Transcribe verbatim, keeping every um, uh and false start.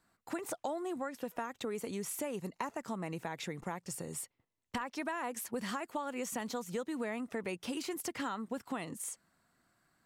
Quince only works with factories that use safe and ethical manufacturing practices. Pack your bags with high-quality essentials you'll be wearing for vacations to come with Quince.